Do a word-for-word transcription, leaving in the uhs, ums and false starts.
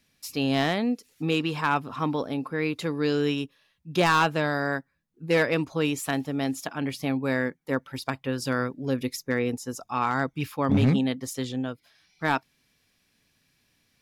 stand, maybe have humble inquiry to really gather their employee sentiments to understand where their perspectives or lived experiences are before mm-hmm. making a decision of perhaps